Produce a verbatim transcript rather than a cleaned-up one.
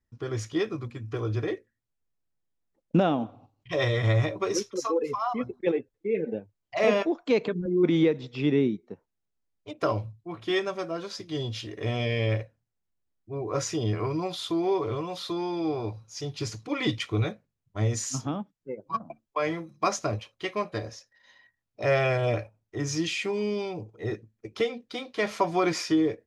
pela esquerda do que pela direita? Não. É, mas isso o pessoal não fala. Pela esquerda? É. Mas por que, que a maioria é de direita? Então, porque na verdade é o seguinte, é, o, assim, eu não sou, eu não sou cientista político, né? Mas uhum. acompanho bastante. O que acontece? É, existe um. É, quem, quem quer favorecer